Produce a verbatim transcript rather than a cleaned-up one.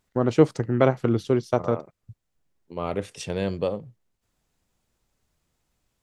وانا شفتك امبارح في الستوري الساعه تلاتة. آه، ما عرفتش انام بقى.